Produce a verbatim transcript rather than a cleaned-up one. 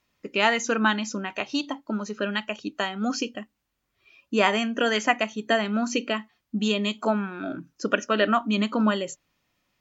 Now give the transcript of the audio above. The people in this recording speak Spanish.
que queda de su hermana es una cajita, como si fuera una cajita de música. Y adentro de esa cajita de música viene como, super spoiler, ¿no? Viene como el